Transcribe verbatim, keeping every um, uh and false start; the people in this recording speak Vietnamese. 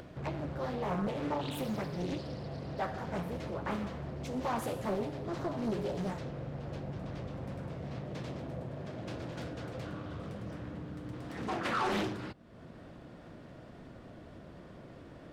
Anh được coi là mỹ mẫu sinh vật Mỹ. Đọc các bài viết của anh, chúng ta sẽ thấy nó không hề nhẹ nhàng.